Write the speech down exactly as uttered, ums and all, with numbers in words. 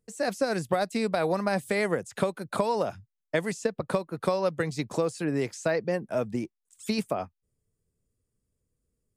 This episode is brought to you by one of my favorites, Coca-Cola. Every sip of Coca-Cola brings you closer to the excitement of the FIFA